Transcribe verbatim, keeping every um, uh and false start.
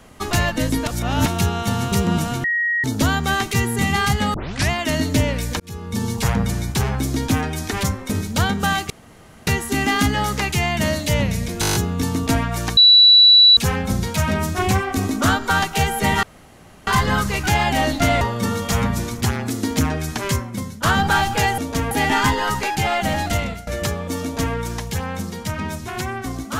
Me destapar. Mamá, ¿qué será lo que era el negro? Mamá, ¿qué será lo que quiere el negro? Mamá, ¿qué será lo que quiere el negro? Mamá, ¿qué será lo que quiere el negro?